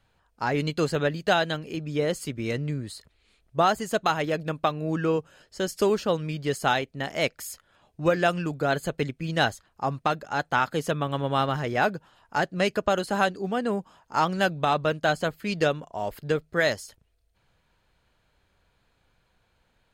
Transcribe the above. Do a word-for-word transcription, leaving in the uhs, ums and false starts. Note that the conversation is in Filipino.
Ayon nito sa balita ng A B S C B N News. Base sa pahayag ng Pangulo sa social media site na X, walang lugar sa Pilipinas ang pag-atake sa mga mamamahayag at may kaparusahan umano ang nagbabanta sa freedom of the press.